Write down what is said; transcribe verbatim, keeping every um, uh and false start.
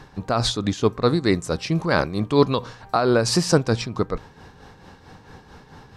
un tasso di sopravvivenza a cinque anni intorno al sessantacinque per cento.